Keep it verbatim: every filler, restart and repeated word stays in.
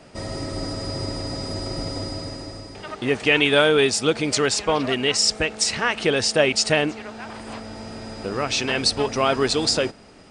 Yevgeny, though, is looking to respond in this spectacular stage ten. The Russian M Sport driver is also